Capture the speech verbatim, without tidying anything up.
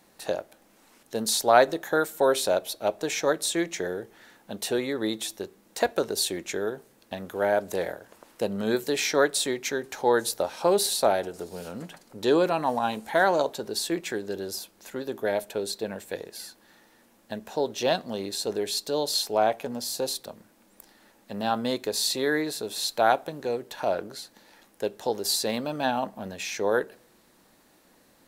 tip. Then slide the curved forceps up the short suture until you reach the tip of the suture and grab there. Then move the short suture towards the host side of the wound. Do it on a line parallel to the suture that is through the graft-host interface. And pull gently so there's still slack in the system. And now make a series of stop and go tugs that pull the same amount on the short